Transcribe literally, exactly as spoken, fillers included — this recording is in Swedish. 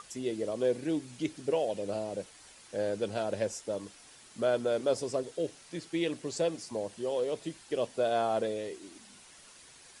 seger. Han är ruggigt bra den här, eh, den här hästen. Men, eh, men som sagt åttio spelprocent snart. Ja, jag tycker att det är... Eh,